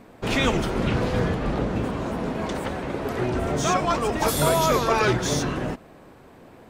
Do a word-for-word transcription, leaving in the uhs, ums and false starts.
Killed. Someone will take the police.